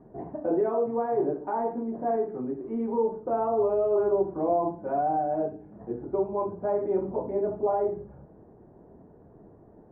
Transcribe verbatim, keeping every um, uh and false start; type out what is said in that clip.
And the only way that I can be saved from this evil spell, well, little frog said, is for someone to take me and put me in a place